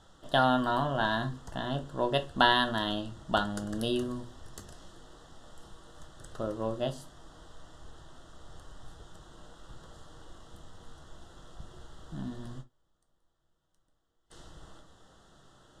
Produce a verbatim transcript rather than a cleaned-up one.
cho nó là cái project ba này bằng new project.